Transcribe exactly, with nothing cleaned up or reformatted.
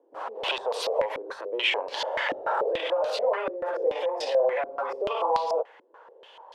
piece of, of exhibition. There's a few really interesting things here. We have we still have the ones that